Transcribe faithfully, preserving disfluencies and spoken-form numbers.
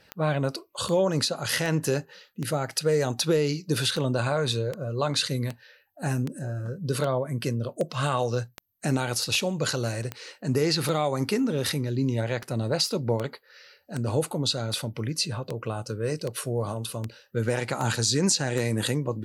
waren het Groningse agenten die vaak twee aan twee de verschillende huizen uh, langs gingen en uh, de vrouwen en kinderen ophaalden en naar het station begeleiden. En deze vrouwen en kinderen gingen linea recta naar Westerbork. En de hoofdcommissaris van politie had ook laten weten op voorhand van we werken aan gezinshereniging. Wat